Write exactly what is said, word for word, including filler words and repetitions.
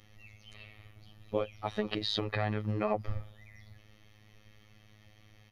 But I think it's some kind of knob.